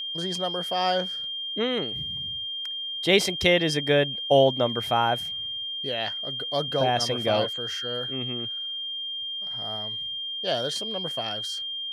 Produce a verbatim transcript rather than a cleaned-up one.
He's number five. Mm. Jason Kidd is a good old number five. Yeah, a, a goat Passing number five goat. for sure. Mm-hmm. Um, yeah, there's some number fives.